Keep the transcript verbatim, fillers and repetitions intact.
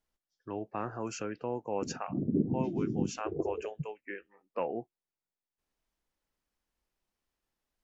老闆口水多過茶，開會冇三個鐘都完唔到